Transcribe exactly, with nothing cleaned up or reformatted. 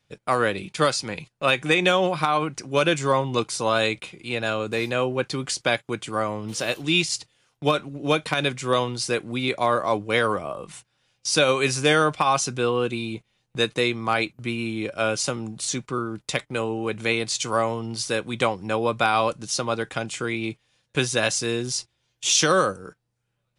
already. Trust me. Like, they know how what a drone looks like. You know, they know what to expect with drones. At least what what kind of drones that we are aware of. So, is there a possibility that they might be uh, some super techno advanced drones that we don't know about, that some other country possesses? Sure.